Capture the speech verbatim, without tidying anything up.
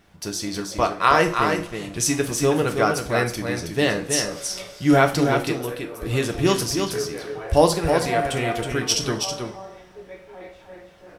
to Caesar, to Caesar but, but I, think I think to see the fulfillment, see the fulfillment of God's plan through these events, events, you have to, you look, have to at look at his appeal to Caesar. Paul's going to have the opportunity to preach to the